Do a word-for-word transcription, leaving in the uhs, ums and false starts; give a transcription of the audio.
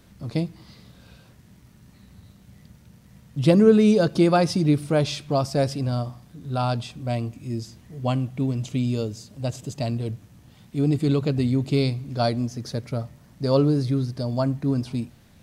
Okay. Generally, a K Y C refresh process in a large bank is one, two, and three years. That's the standard. Even if you look at the U K guidance, et cetera, they always use the term one, two, and three.